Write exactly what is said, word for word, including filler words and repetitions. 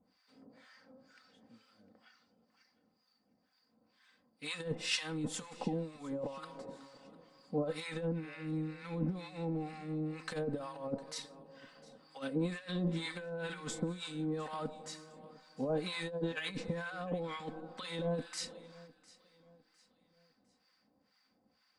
إذا الشمس كورت وإذا النجوم انكدرت وإذا الجبال سيرت وإذا العشار عطلت